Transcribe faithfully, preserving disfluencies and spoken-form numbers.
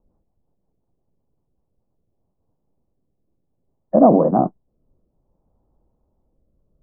Era buena.